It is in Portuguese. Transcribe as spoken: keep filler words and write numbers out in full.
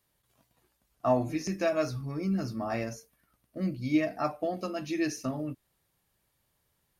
Ao visitar as ruínas maias, um guia aponta na direção